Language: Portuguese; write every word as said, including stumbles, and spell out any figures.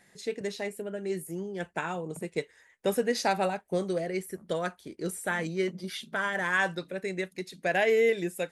Tinha que deixar em cima da mesinha, tal, não sei o quê. Então você deixava lá, quando era esse toque, eu saía disparado pra atender, porque, tipo, era ele, só